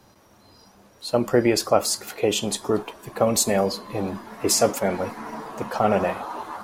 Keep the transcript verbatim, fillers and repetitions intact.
Some previous classifications grouped the cone snails in a subfamily, the Coninae.